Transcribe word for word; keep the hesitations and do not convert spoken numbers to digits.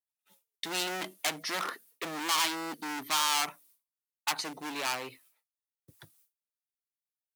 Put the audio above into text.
Dwi'n edrych ymlaen yn fawr at y gwyliau.